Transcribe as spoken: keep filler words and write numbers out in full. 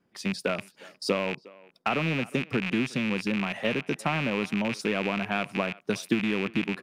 stuff. So I don't even think producing was in my head at the time. It was mostly I want to have like the studio where people